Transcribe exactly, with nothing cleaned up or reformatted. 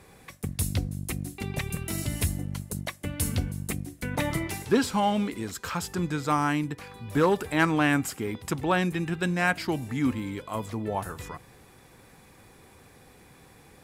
This home is custom designed, built, and landscaped to blend into the natural beauty of the waterfront.